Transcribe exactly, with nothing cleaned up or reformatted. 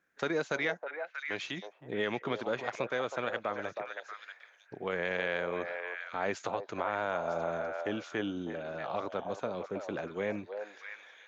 طريقه سريعه ماشي، هي ممكن ما تبقاش احسن طريقه بس انا بحب اعملها كده. وعايز تحط معاها فلفل اخضر مثلا او فلفل الوان،